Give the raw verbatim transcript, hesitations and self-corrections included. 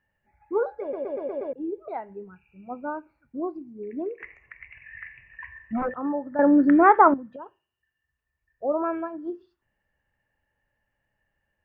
Muz izleyen maçtı. Maza muz yiyelim. Ama o kadar muzu nereden bulacağız? Ormandan geç.